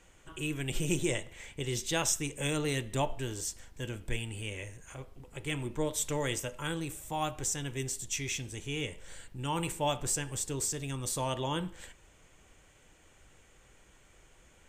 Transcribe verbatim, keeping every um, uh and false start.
even here yet. It is just the early adopters that have been here. Uh, again, we brought stories that only five percent of institutions are here. ninety-five percent were still sitting on the sideline.